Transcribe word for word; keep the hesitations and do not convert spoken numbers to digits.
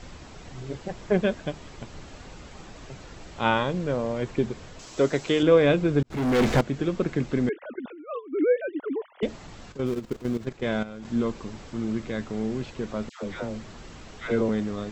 Ah, no, es que toca que lo veas desde el primer capítulo porque el primer capítulo uno, uno se queda loco, uno se queda como, uy, ¿qué pasó acá? Pero bueno,